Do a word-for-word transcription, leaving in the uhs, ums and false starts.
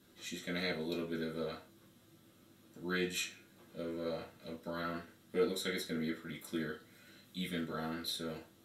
She's going to have a little bit of a ridge of, uh, of brown, but it looks like it's going to be a pretty clear, even brown, so